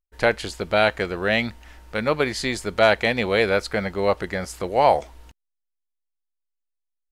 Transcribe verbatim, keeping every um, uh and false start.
touches the back of the ring, but nobody sees the back anyway. That's going to go up against the wall.